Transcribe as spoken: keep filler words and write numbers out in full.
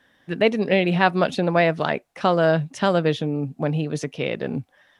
that they didn't really have much in the way of like color television when he was a kid. And